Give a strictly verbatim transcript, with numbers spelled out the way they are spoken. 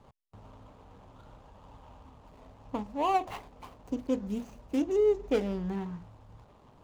Вот теперь действительно